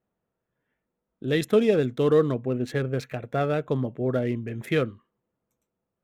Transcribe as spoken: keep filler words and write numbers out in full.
La historia del toro no puede ser descartada como pura invención.